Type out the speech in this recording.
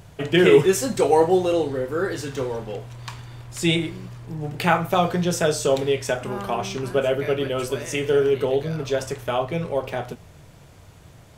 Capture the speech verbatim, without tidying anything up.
I do. Okay, this adorable little river is adorable. See, Captain Falcon just has so many acceptable oh, costumes, but everybody knows that it's either the Golden Majestic Falcon or Captain...